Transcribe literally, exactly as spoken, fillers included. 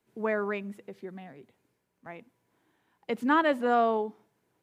wear rings if you're married, right? It's not as though